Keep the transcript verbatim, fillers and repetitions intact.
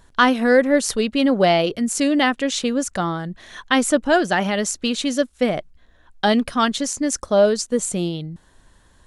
I heard her sweeping away, and soon after she was gone, I suppose I had a species of fit. Unconsciousness closed the scene.